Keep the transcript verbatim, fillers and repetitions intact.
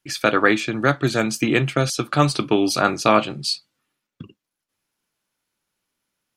This federation represents the interests of constables and sergeants.